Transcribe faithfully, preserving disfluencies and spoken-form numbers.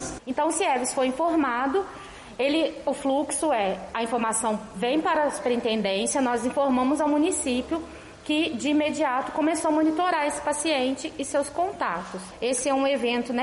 Então, se Elvis for informado, ele, o fluxo é, a informação vem para a superintendência, nós informamos ao município que de imediato começou a monitorar esse paciente e seus contatos. Esse é um evento, né,